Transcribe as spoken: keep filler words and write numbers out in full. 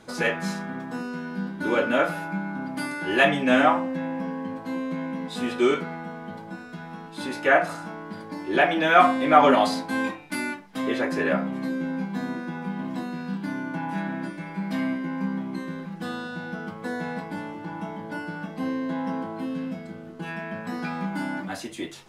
sept, Do neuf, La mineur, Sus deux, Sus quatre, La mineur et ma relance. Et j'accélère. Ainsi de suite.